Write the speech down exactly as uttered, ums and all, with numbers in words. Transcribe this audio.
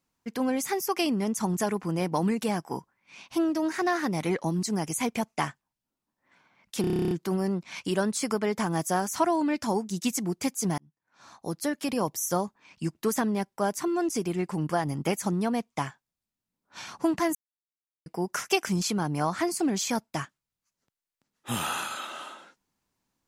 활동을 산속에 있는 정자로 보내 머물게 하고 행동 하나하나를 엄중하게 살폈다. 길동은 이런 취급을 당하자 서러움을 더욱 이기지 못했지만 어쩔 길이 없어 육도삼략과 천문지리를 공부하는 데 전념했다. 홍판사는 크게 근심하며 한숨을 쉬었다. 하...